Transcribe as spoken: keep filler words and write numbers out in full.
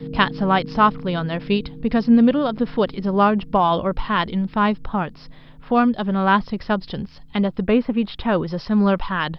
Cats alight softly on their feet because in the middle of the foot is a large ball or pad in five parts, formed of an elastic substance, and at the base of each toe is a similar pad.